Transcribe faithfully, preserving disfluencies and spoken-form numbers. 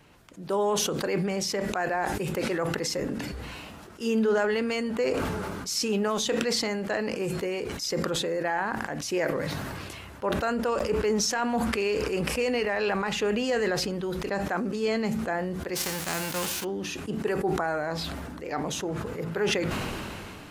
dos o tres meses para este, que los presenten. Indudablemente, si no se presentan, este, se procederá al cierre. Por tanto, eh, pensamos que en general la mayoría de las industrias también están presentando sus y preocupadas, digamos, sus eh, proyectos.